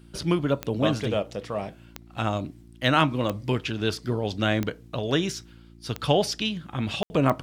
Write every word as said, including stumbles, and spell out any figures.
let's move it up to Wednesday. Bumped it up, that's right. Um, and I'm going to butcher this girl's name, but Elise Sokolsky. I'm hoping I